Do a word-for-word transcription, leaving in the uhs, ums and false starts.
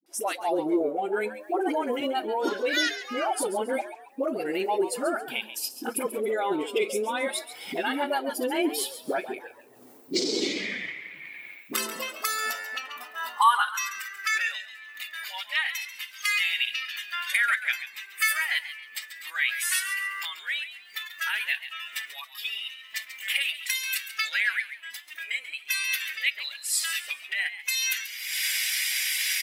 It's like all of you are wondering, what are they going to name that royal baby? You're also wondering, what are we going to name all these hurricanes? I'm from meteorologist J T Myers, and I have that list of names right here. Anna, Bill, Claudette, Nanny, Erica, Fred, Grace, Henri, Ida, Joaquin, Kate, Larry, Mindy, Nicholas, Odette.